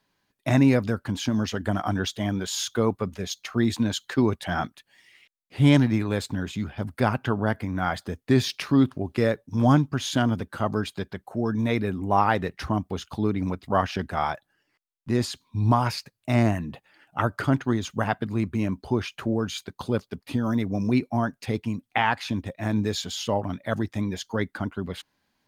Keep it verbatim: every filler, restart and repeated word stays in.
any of their consumers are going to understand the scope of this treasonous coup attempt. Hannity listeners, you have got to recognize that this truth will get one percent of the coverage that the coordinated lie that Trump was colluding with Russia got. This must end. Our country is rapidly being pushed towards the cliff of tyranny when we aren't taking action to end this assault on everything this great country was